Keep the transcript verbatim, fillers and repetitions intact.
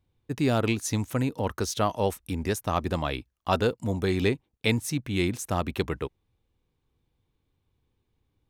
രണ്ടായിരത്തിയാറിൽ symphony orchestra of India സ്ഥാപിതമായി, അത് മുംബൈയിലെ എൻസിപിഎയിൽ സ്ഥാപിക്കപ്പെട്ടു.